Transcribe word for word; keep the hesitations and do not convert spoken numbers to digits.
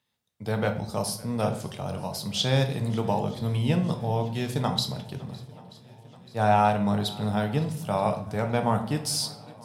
D B podcasten der vi forklarer hva som skjer i den globale økonomien og finansmarkedene. Jeg er Marius Brunhaugen fra D B Markets,